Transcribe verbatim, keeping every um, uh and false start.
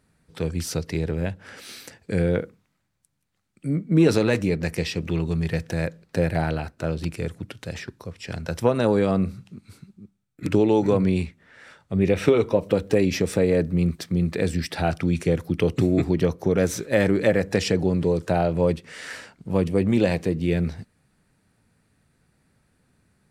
Visszatérve, mi az a legérdekesebb dolog, amire te, te ráláttál az ikerkutatások kapcsán? Tehát van-e olyan dolog, ami, amire fölkaptad te is a fejed, mint, mint ezüsthátú ikerkutató, hogy akkor ez, erre, erre te se gondoltál, vagy, vagy, vagy mi lehet egy ilyen